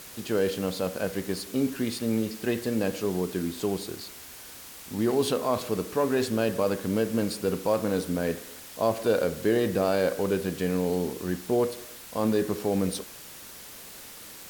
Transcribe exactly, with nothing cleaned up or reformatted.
situation of South Africa's increasingly threatened natural water resources. We also asked for the progress made by the commitments the department has made after a very dire Auditor General report on their performance.